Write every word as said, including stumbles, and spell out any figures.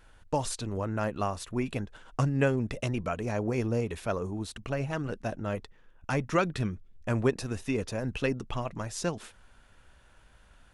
Boston one night last week, and unknown to anybody I waylaid a fellow who was to play Hamlet that night. I drugged him and went to the theatre and played the part myself.